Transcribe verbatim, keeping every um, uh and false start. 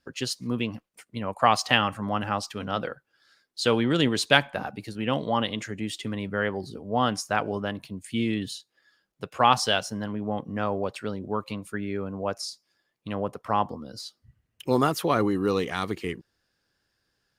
or just moving, you know, across town from one house to another. So we really respect that because we don't want to introduce too many variables at once. That will then confuse the process, and then we won't know what's really working for you and what's, you know, what the problem is. Well, and that's why we really advocate